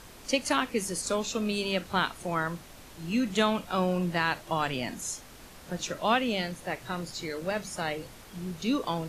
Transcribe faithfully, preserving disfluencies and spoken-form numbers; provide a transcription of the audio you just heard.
TikTok is a social media platform. You don't own that audience, but your audience that comes to your website, you do own